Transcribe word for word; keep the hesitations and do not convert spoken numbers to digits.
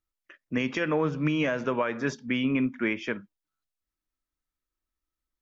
Nature knows me as the wisest being in creation.